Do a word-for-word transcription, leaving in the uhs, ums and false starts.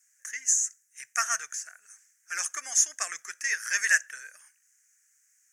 et paradoxale. Alors commençons par le côté révélateur.